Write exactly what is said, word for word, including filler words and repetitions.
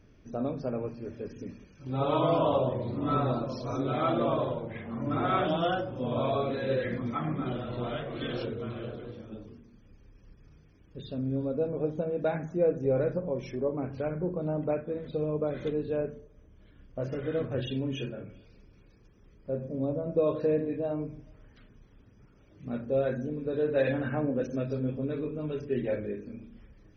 سلام صلواتی بفرستیم. اللهم صل علی محمد و آل محمد. داشتم می اومدم میخواستم یه بحثی از زیارت عاشورا مطرح بکنم، بعد بریم سراغ بحث رجب. پس از دلم پشیمون شدم. بعد اومدم داخل دیدم مدعا عزیزمون داره دقیقا همون قسمت رو میخونه، گفتم بس بگم بهتون.